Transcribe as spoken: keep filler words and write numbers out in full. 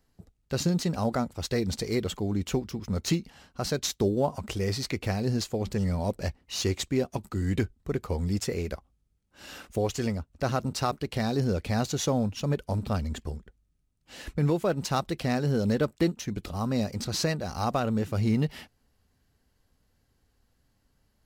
der siden sin afgang fra Statens Teaterskole i to tusind og ti har sat store og klassiske kærlighedsforestillinger op af Shakespeare og Goethe på Det Kongelige Teater. Forestillinger, der har den tabte kærlighed og kærestesorgen som et omdrejningspunkt. Men hvorfor er den tabte kærlighed og netop den type dramaer interessant at arbejde med for hende?